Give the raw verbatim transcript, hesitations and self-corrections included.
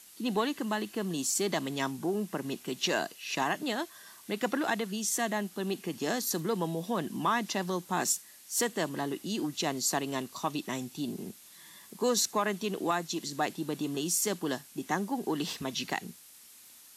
kini boleh kembali ke Malaysia dan menyambung permit kerja. Syaratnya, mereka perlu ada visa dan permit kerja sebelum memohon My Travel Pass serta melalui ujian saringan COVID sembilan belas. Kos kuarantin wajib sebaik tiba di Malaysia pula ditanggung oleh majikan.